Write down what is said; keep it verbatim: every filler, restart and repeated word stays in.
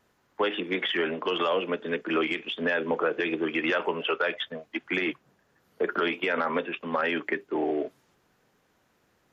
που έχει δείξει ο ελληνικός λαός με την επιλογή του στη Νέα Δημοκρατία και τον Κυριάκο Μητσοτάκη στην διπλή εκλογική αναμέτρηση του Μαΐου και του